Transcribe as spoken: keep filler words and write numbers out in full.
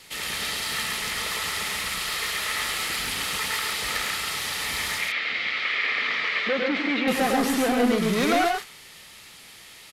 Donc ici je vais faire roussir mes légumes.